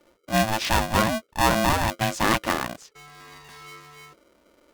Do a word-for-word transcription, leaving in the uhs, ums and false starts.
You will show one or more of these icons.